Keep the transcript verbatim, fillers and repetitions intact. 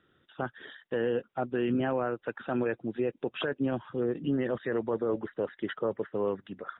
aby miała tak samo, jak mówię, jak poprzednio, imię ofiarobowe Augustowskiej, Szkoła Podstawowa w Gibach.